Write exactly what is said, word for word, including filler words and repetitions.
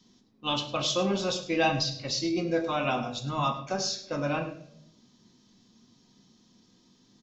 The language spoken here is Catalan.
Les persones aspirants que siguin declarades no aptes quedaran